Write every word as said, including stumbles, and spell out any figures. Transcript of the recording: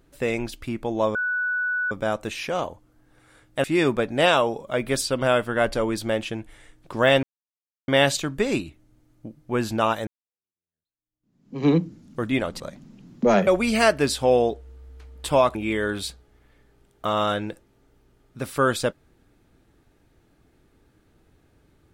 things people love about the show. And a few, but now, I guess somehow I forgot to always mention, Grandmaster B was not in. Mm-hmm. Or do you know, Tilly? Right. You know, we had this whole talk years on the first episode.